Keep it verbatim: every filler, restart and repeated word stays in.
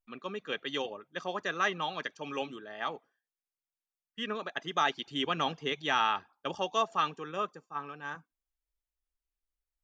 มันก็ไม่เกิดประโยชน์แล้วเขาก็จะไล่น้องออกจากชมรมอยู่แล้วพี่น้องไปอธิบายกี่ทีว่าน้องเทคยาแต่ว่าเขาก็ฟังจนเลิกจะฟังแล้วนะ